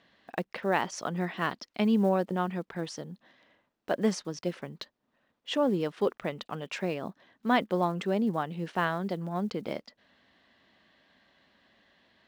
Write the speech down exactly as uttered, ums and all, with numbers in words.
a caress on her hat any more than on her person, but this was different. Surely a footprint on a trail might belong to anyone who found and wanted it.